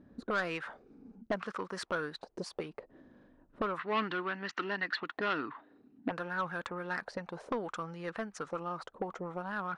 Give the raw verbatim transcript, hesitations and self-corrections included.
was grave, and little disposed to speak, full of wonder when Mister Lennox would go, and allow her to relax into thought on the events of the last quarter of an hour.